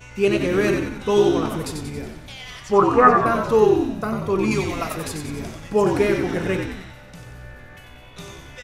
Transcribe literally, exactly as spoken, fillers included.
tiene que ver todo con la flexibilidad. ¿Por qué hay tanto, tanto lío con la flexibilidad? ¿Por qué? Porque